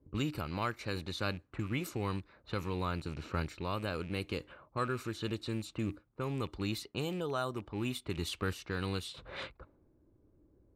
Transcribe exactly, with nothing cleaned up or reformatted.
League on March has decided to reform several lines of the French law that would make it harder for citizens to film the police and allow the police to disperse journalists